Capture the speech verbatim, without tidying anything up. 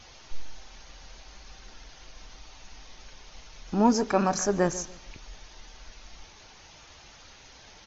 музыка мерседес